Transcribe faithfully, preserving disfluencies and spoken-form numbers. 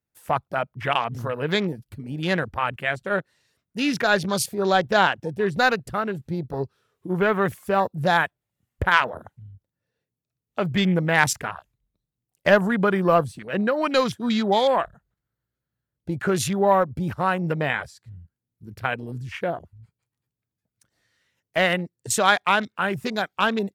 fucked up job for a living, a comedian or podcaster. These guys must feel like that, that there's not a ton of people who've ever felt that power of being the mascot. Everybody loves you, and no one knows who you are because you are behind the mask, the title of the show. And so I, I'm, I think I'm, I'm in